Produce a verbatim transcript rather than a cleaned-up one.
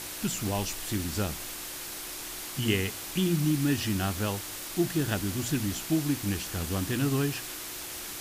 pessoal especializado. E é inimaginável o que a rádio do Serviço Público, neste caso a Antena dois,